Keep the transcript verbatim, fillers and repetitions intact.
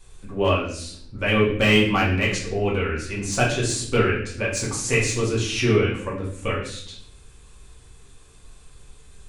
It was. They obeyed my next orders in such a spirit that success was assured from the first.